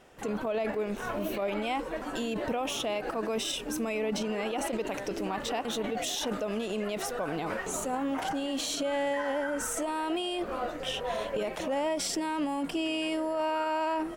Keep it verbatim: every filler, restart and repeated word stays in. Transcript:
Tym poległym w wojnie i proszę kogoś z mojej rodziny, ja sobie tak to tłumaczę, żeby przyszedł do mnie i mnie wspomniał. Zamknij się, zamilcz, jak leśna mogiła.